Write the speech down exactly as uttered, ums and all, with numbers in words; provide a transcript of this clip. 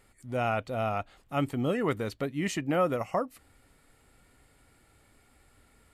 that uh, I'm familiar with this, but you should know that Hartford